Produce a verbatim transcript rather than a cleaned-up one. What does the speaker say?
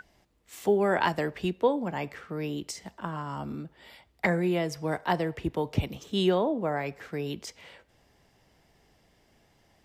for other people, when I create um, areas where other people can heal, where I create